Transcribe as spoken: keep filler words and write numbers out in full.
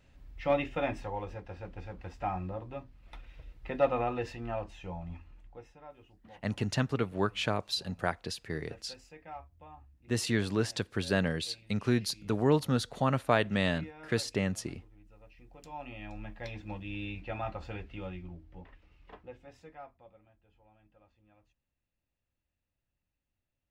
C'è una differenza con le sette sette sette standard, che è data dalle segnalazioni. And contemplative workshops and practice periods. This year's list of presenters includes the world's most quantified man, Chris Stancy.